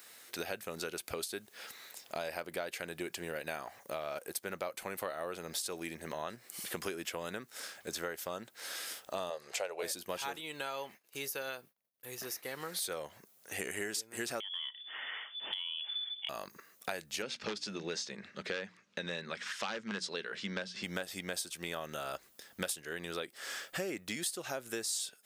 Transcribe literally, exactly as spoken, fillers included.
to the headphones I just posted. I have a guy trying to do it to me right now. Uh, it's been about twenty-four hours and I'm still leading him on, completely trolling him. It's very fun. Um, trying to waste Wait, as much. How of... do you know he's a he's a scammer? So here, here's here's how. Um, I had just posted the listing, okay, and then like five minutes later, he mess he mess he messaged me on uh, Messenger, and he was like, "Hey, do you still have this